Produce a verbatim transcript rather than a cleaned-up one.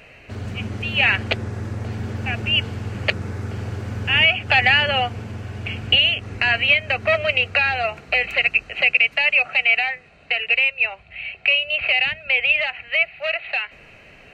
Habib ha escalado y, habiendo comunicado el secretario general del gremio que iniciarán medidas de fuerza